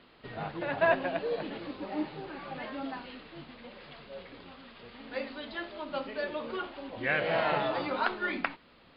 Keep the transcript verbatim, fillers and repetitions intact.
Ladies and gentlemen, downstairs look good. Yes. Are you hungry?